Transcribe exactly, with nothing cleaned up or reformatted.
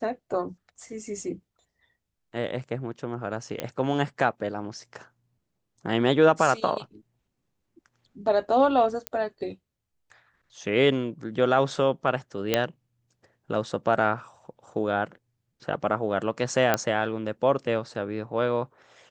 Exacto. Sí, sí, sí. Eh, es que es mucho mejor así. Es como un escape la música. A mí me ayuda para todo. Sí, para todo lo usas para qué. Sí, n- yo la uso para estudiar, la uso para ju- jugar, o sea, para jugar lo que sea, sea algún deporte o sea videojuegos.